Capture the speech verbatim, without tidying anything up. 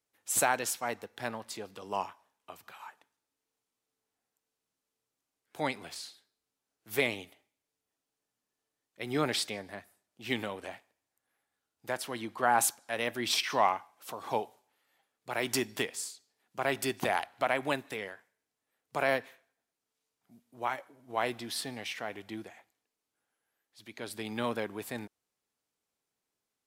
satisfied the penalty of the law of God. Pointless, vain. And you understand that. You know that. That's why you grasp at every straw for hope. But I did this. But I did that. But I went there. But I... Why, why do sinners try to do that? It's because they know that within